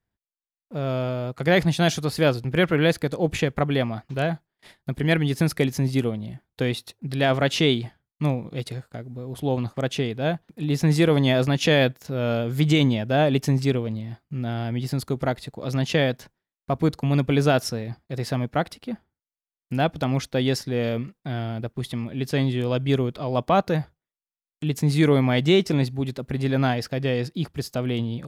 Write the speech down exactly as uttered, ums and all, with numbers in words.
э, когда их начинаешь что-то связывать. Например, появляется какая-то общая проблема, да? Например, медицинское лицензирование. То есть для врачей, ну, этих как бы условных врачей, да, лицензирование означает э, введение, да, лицензирование на медицинскую практику, означает попытку монополизации этой самой практики, да, потому что если, э, допустим, лицензию лоббируют аллопаты, лицензируемая деятельность будет определена, исходя из их представлений